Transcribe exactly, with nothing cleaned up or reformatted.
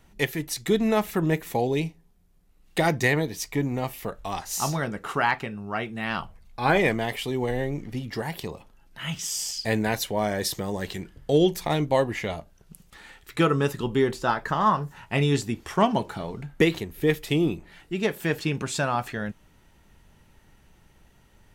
If it's good enough for Mick Foley, God damn it, it's good enough for us. I'm wearing the Kraken right now. I am actually wearing the Dracula. Nice. And that's why I smell like an old-time barbershop. If you go to mythical beards dot com and use the promo code bacon fifteen, you get fifteen percent off your